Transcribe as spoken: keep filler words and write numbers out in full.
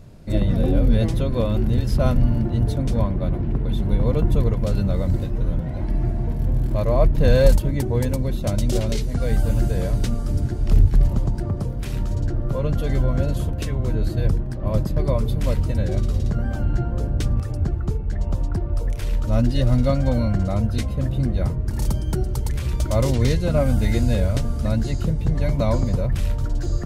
아니라요. 왼쪽은 일산 인천공항 가는 곳이고요. 오른쪽으로 빠져나가면 된답니다. 바로 앞에 저기 보이는 곳이 아닌가 하는 생각이 드는데요. 오른쪽에 보면 숲이 우거졌어요. 아, 차가 엄청 막히네요. 난지 한강공원 난지 캠핑장 바로 우회전하면 되겠네요. 난지 캠핑장 나옵니다.